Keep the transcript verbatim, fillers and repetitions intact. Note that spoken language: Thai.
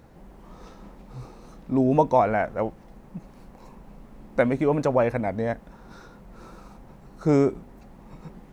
รู้มาก่อนแหละแต่แต่ไม่คิดว่ามันจะไวขนาดนี้คือ